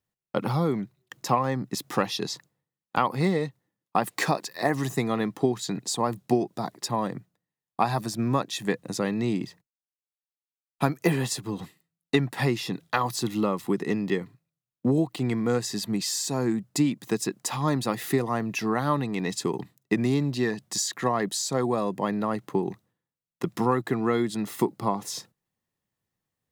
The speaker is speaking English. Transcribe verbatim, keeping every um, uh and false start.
At home, time is precious. Out here, I've cut everything unimportant, so I've bought back time. I have as much of it as I need. I'm irritable, impatient, out of love with India. Walking immerses me so deep that at times I feel I'm drowning in it all, in the India described so well by Naipaul, the broken roads and footpaths,